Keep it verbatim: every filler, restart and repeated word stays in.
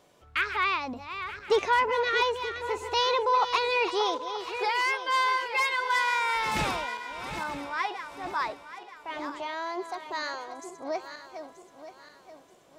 Ahead, decarbonized, sustainable energy. Servo Runaway! From lights to bikes, from drones to phones, with